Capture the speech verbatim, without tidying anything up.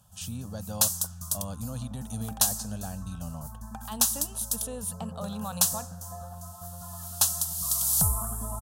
whether uh, you know he did evade tax in a land deal or not. And since this is an early morning pod,